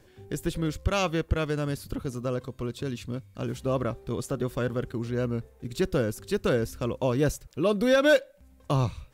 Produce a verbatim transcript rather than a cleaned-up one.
Jesteśmy już prawie, prawie na miejscu, trochę za daleko polecieliśmy, ale już dobra, tą ostatnią fajerwerkę użyjemy. I gdzie to jest? Gdzie to jest? Halo, o, jest! Lądujemy! Ach,